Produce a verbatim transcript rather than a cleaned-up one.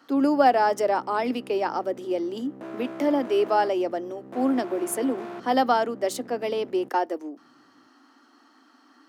ತುಳುವ ರಾಜರ ಆಳ್ವಿಕೆಯ ಅವಧಿಯಲ್ಲಿ ವಿಠ್ಠಲ ದೇವಾಲಯವನ್ನು ಪೂರ್ಣಗೊಳಿಸಲು ಹಲವಾರು ದಶಕಗಳೇ ಬೇಕಾದವು.